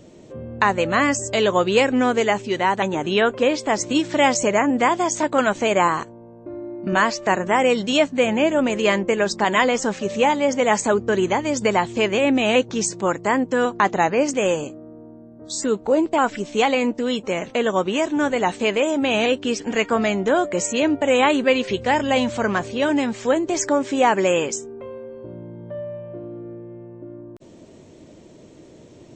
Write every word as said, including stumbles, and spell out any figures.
Además, el gobierno de la ciudad añadió que estas cifras serán dadas a conocer a más tardar el diez de enero mediante los canales oficiales de las autoridades de la C D M X. Por tanto, a través de su cuenta oficial en Twitter, el gobierno de la C D M X recomendó que siempre hay que verificar la información en fuentes confiables.